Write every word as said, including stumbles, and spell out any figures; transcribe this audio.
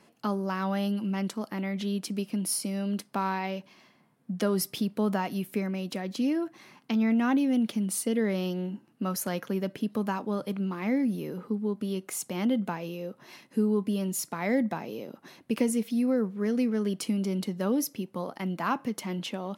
allowing mental energy to be consumed by those people that you fear may judge you, and you're not even considering, most likely, the people that will admire you, who will be expanded by you, who will be inspired by you. Because if you were really, really tuned into those people and that potential,